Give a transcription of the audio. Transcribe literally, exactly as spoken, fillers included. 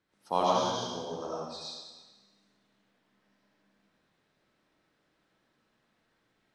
Foses lobulades.